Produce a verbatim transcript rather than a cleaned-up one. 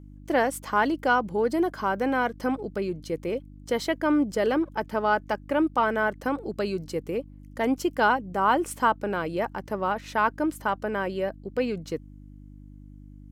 अत्र स्थालिका भोजनखादनार्थम् उपयुज्यते, चषकं जलम् अथवा तक्रं पानार्थम् उपयुज्यते, कञ्चिका दाल् स्थापनाय अथवा शाकं स्थापनाय उपयुज्यते।